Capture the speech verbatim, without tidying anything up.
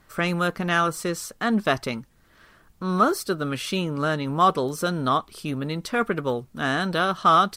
framework analysis, and vetting. Most of the machine learning models are not human interpretable and are hard